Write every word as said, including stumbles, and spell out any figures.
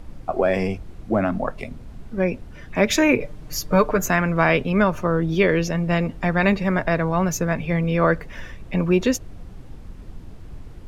that way when I'm working. Right. I actually spoke with Simon via email for years, and then I ran into him at a wellness event here in New York, and we just